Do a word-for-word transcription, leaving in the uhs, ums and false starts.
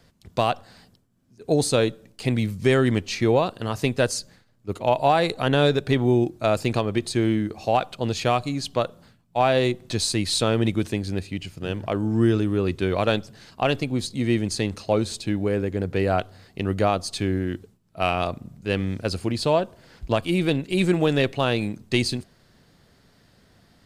but also can be very mature. And I think that's, look, I, I know that people uh, think I'm a bit too hyped on the Sharkies, but I just see so many good things in the future for them. I really, really do. I don't I don't think we've you've even seen close to where they're going to be at in regards to um, them as a footy side. Like even even when they're playing decent